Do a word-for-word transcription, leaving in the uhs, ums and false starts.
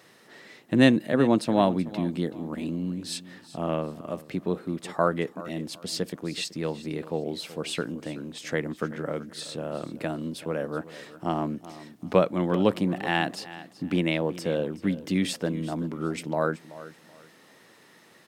And then every once in a while, we do get rings of, of people who target and specifically steal vehicles for certain things, trade them for drugs, um, guns, whatever. Um, but when we're looking at being able to reduce the numbers large,